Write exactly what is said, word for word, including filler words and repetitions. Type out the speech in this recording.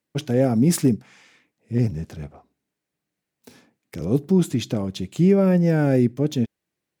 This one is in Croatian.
što ja mislim, e, ne treba. Kad otpustiš ta očekivanja i počneš